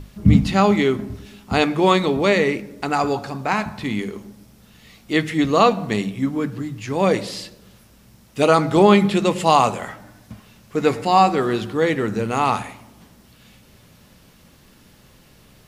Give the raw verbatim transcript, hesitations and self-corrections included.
me tell you, I am going away, and I will come back to you. If you loved me, you would rejoice that I'm going to the Father, for the Father is greater than I.